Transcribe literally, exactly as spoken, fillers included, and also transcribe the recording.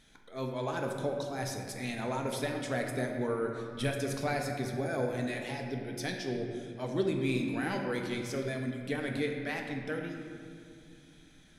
of a lot of cult classics and a lot of soundtracks that were just as classic as well, and that had the potential of really being groundbreaking. So that when you kind of get back in thirty